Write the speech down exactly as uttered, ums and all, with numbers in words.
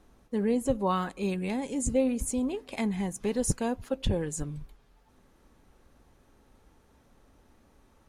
The reservoir area is very scenic and has better scope for tourism.